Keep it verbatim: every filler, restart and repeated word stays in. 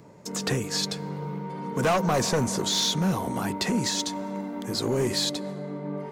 It's taste. Without my sense of smell, my taste is a waste.